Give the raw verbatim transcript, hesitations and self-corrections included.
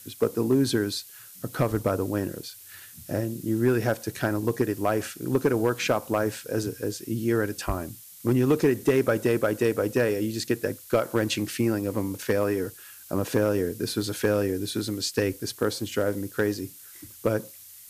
but the losers are covered by the winners. And you really have to kind of look at it life, look at a workshop life as a, as a year at a time. When you look at it day by day by day by day, you just get that gut-wrenching feeling of I'm a failure, I'm a failure, this was a failure, this was a mistake, this person's driving me crazy. But